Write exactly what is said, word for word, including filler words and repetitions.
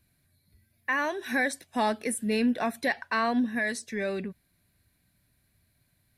Elmhurst Park is named after Elmhurst Road.